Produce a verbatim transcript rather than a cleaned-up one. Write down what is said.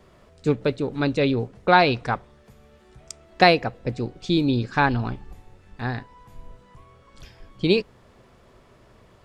จุดประจุมันจะอยู่ใกล้กับใกล้กับประจุที่มีค่าน้อยอ่าทีนี้